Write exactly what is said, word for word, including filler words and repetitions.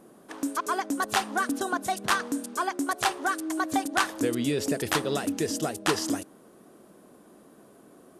I let my tape rock till my tape pop. I let my tape rock, my tape rock. There he is, snap your finger like this, like this, like.